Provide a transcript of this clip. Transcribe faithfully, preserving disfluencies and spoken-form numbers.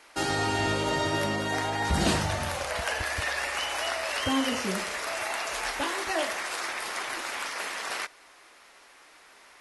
Dankeschön. Danke.